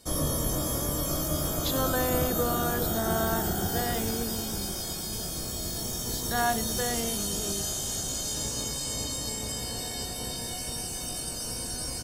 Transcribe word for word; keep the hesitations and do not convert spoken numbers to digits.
Your labor's not in vain. It's not in vain.